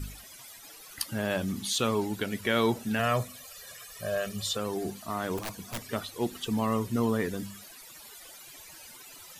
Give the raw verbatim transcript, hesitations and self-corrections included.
Um, so we're going to go now. Um, so I will have the podcast up tomorrow, no later than